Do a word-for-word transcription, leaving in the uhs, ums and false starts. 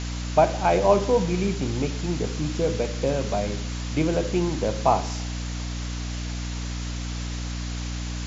But I also believe in making the future better by developing the past.